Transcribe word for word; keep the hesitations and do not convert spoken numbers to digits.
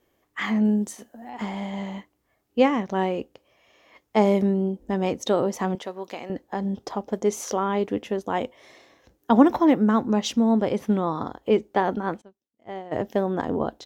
And uh, yeah, like um, my mate's daughter was having trouble getting on top of this slide, which was like, I want to call it Mount Rushmore, but it's not. It that that's a, a film that I watched.